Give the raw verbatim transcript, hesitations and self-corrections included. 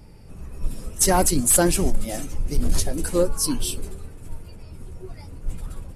嘉靖三十五年丙辰科进士。